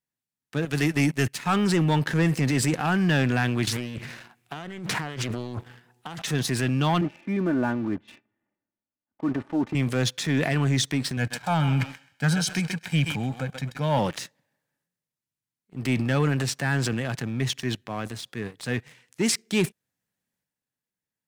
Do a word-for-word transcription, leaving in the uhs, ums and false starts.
But, but the, the, the tongues in First Corinthians is the unknown language, the unintelligible utterances, a non-human language. According to fourteen verse two, anyone who speaks in a tongue doesn't speak to people, but to God. Indeed, no one understands them. They utter mysteries by the Spirit. So this gift